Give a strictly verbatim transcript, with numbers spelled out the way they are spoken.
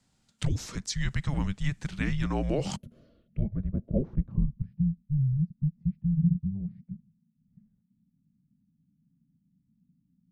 Drauf hat es Übungen, und wenn man die der Reihe noch macht, tut man die betroffene Körperstelle immer ein bisschen stärker belasten.